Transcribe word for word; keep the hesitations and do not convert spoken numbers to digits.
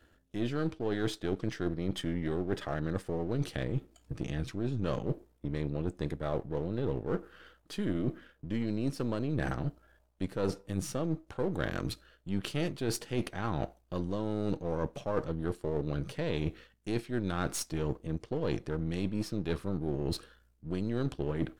Is your employer still contributing to your retirement or four oh one k? If the answer is no, you may want to think about rolling it over. Two, do you need some money now? Because in some programs, you can't just take out a loan or a part of your four oh one k if you're not still employed. There may be some different rules when you're employed